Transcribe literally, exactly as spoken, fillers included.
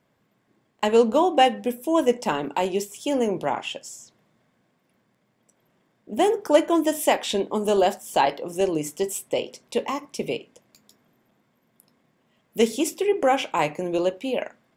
I will go back before the time I used healing brushes. Then click on the section on the left side of the listed state to activate. The history brush icon will appear.